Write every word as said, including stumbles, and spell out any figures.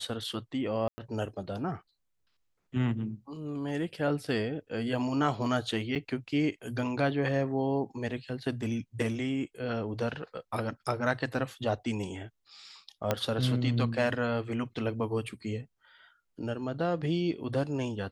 सरस्वती और नर्मदा ना। हम्म हम्म मेरे ख्याल से यमुना होना चाहिए, क्योंकि गंगा जो है वो मेरे ख्याल से दिल दिल्ली अ, उधर आग- आगरा के तरफ जाती नहीं है। और सरस्वती तो हम्म खैर अ, विलुप्त लगभग हो चुकी है। नर्मदा भी उधर नहीं जाती।